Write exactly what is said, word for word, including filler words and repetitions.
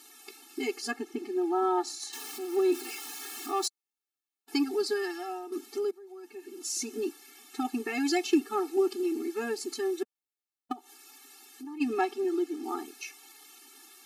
Yeah, because I could think in the last week, I, was, I think it was a um, delivery worker in Sydney talking about, he was actually kind of working in reverse in terms of not, not even making a living wage.